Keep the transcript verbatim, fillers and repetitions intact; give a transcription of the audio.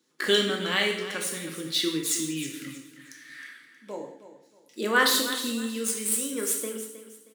Cana na educação infantil esse livro? Bom, eu acho que Os Vizinhos tem